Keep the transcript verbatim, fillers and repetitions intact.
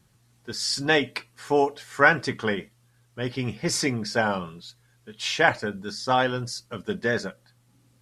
The snake fought frantically, making hissing sounds that shattered the silence of the desert.